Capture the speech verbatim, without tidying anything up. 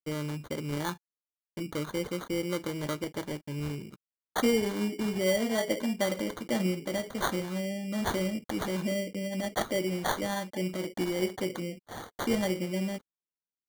de una enfermedad. Entonces eso es lo primero que te recomiendo. Sí, y yo de verdad te contarte esto también para que sea, no sé, quizás una experiencia compartida y que te, si en alguien